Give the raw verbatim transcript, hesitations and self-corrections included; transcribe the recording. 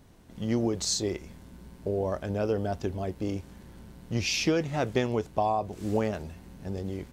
you would see. Or another method might be, you should have been with Bob when, and then you